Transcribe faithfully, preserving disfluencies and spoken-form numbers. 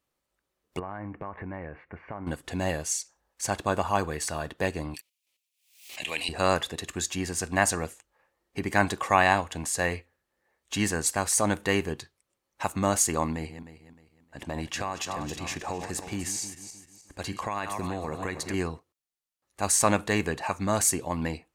Blind Bartimaeus, the son of Timaeus, sat by the highway side begging. And when he heard that it was Jesus of Nazareth, he began to cry out and say, Jesus, thou son of David, have mercy on me. And many charged him that he should hold his peace. But he cried the more a great deal, Thou son of David, have mercy on me.